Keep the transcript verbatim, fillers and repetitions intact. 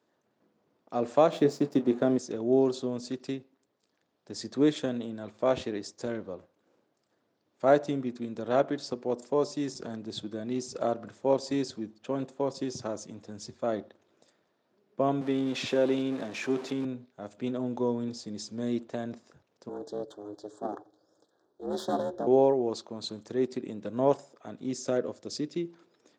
Al-Fashir city becomes a war-zone city. The situation in Al-Fashir is terrible. Fighting between the Rapid Support Forces and the Sudanese armed forces with joint forces has intensified. Bombing, shelling, and shooting have been ongoing since May tenth, twenty twenty-four. Initially, the war was concentrated in the north and east side of the city,